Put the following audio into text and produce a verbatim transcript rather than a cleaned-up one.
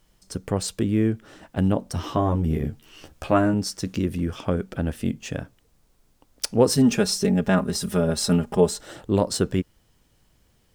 to prosper you and not to harm you, plans to give you hope and a future. What's interesting about this verse, and of course lots of people